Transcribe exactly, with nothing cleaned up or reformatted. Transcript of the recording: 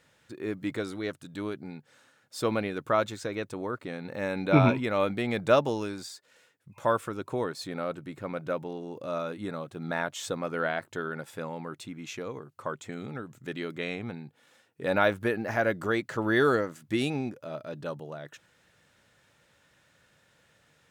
it, because we have to do it in so many of the projects I get to work in. And, uh, mm-hmm. you know, and being a double is par for the course, you know, to become a double, uh, you know, to match some other actor in a film or T V show or cartoon or video game. And and I've been had a great career of being a, a double actor.